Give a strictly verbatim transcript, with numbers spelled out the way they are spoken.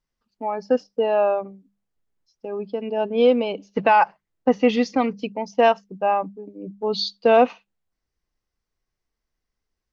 Ouais, ça, c'était euh, c'était le week-end dernier, mais c'était pas. Enfin, c'est juste un petit concert, c'était pas un peu une grosse stuff.